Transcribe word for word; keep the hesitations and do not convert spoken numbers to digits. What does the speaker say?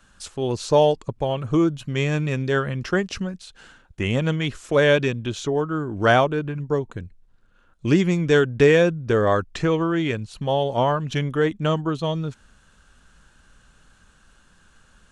full assault upon Hood's men in their entrenchments, the enemy fled in disorder, routed and broken. Leaving their dead, their artillery and small arms in great numbers on the